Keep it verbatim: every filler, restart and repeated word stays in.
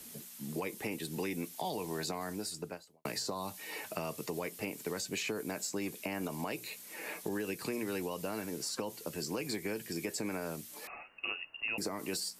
white paint just bleeding all over his arm. This is the best one I saw, uh, but the white paint for the rest of his shirt and that sleeve and the mic were really clean, really well done. I think the sculpt of his legs are good because it gets him in a... These aren't just